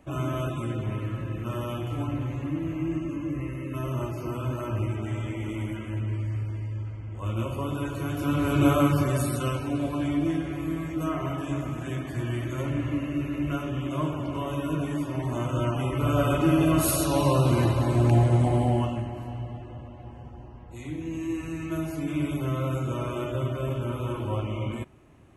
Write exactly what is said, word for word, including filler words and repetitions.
ولقد كتبنا في الزبور من بعد الذكر أن الأرض يرثها عبادي الصالحون إن في هذا